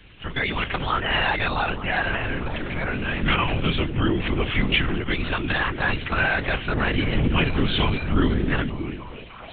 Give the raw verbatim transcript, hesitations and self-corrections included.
Okay, you want to come along? Yeah, I got a lot of data. Now, there's a brew for the future. Bring some back. Thanks. I got some ideas. Microsoft Brewing.